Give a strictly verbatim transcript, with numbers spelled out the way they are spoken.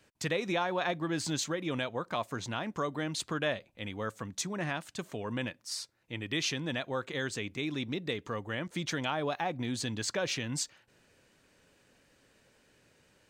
Today, the Iowa Agribusiness Radio Network offers nine programs per day, anywhere from two and a half to four minutes. In addition, the network airs a daily midday program featuring Iowa ag news and discussions.